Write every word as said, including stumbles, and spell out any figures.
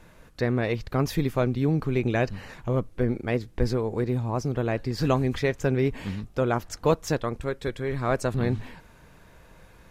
stellen mir echt ganz viele, vor allem die jungen Kollegen, leid. Mhm. Aber bei, bei so alten Hasen oder Leute, die so lange im Geschäft sind wie ich, mhm. da läuft es Gott sei Dank, toi, toi, toi, hau jetzt auf neuen. Mhm.